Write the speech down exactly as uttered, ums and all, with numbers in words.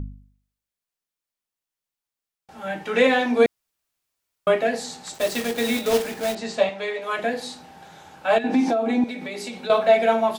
Uh, today I am going to inverters, specifically low frequency sine wave inverters. I will be covering the basic block diagram of